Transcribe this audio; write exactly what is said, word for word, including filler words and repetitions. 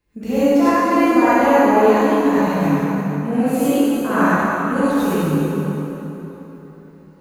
ᱰᱷᱮᱱᱪᱟᱜ ᱨᱮᱱ ᱵᱟᱨᱭᱟ ᱵᱚᱭᱦᱟ ᱠᱤᱱ ᱛᱟᱦᱮᱸ ᱠᱟᱱᱟ, ᱢᱩᱱᱥᱤ ᱟᱨ ᱱᱩᱨᱥᱤᱝ ᱾